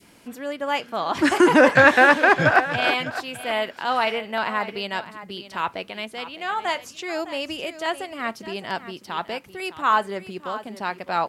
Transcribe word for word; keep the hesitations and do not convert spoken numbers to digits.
It's really delightful. And she said, oh, I didn't know it had to be an upbeat topic. And I said, you know, that's true. Maybe it doesn't have to be an upbeat topic. Three positive people can talk about